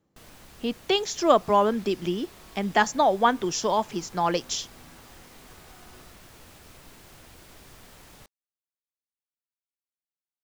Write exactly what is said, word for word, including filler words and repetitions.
He thinks through a problem deeply and does not want to show off his knowledge.